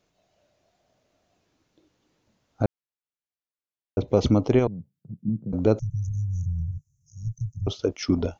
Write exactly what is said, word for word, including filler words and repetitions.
Посмотрел, мы когда-то разговаривали. Это просто чудо.